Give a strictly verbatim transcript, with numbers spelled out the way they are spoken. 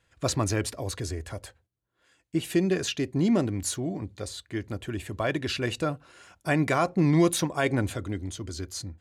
was man selbst ausgesät hat. Ich finde, es steht niemandem zu, und das gilt natürlich für beide Geschlechter, einen Garten nur zum eigenen Vergnügen zu besitzen.